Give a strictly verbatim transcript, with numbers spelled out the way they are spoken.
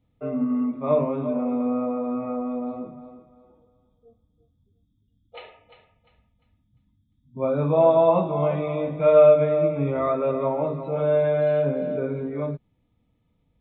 فرجا وإذا دعيت به على العسر لليسر